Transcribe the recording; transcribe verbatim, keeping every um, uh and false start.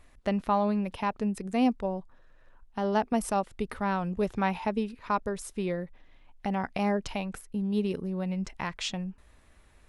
Then, following the captain's example, I let myself be crowned with my heavy copper sphere, and our air tanks immediately went into action.